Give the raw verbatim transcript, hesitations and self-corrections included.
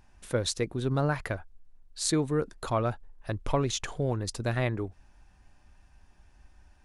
First stick was a Malacca, silver at the collar and polished horn as to the handle.